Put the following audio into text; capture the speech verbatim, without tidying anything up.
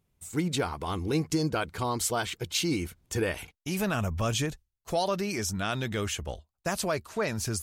Free job on linkedin.com slash achieve today. Even on a budget, quality is non-negotiable. That's why Quince is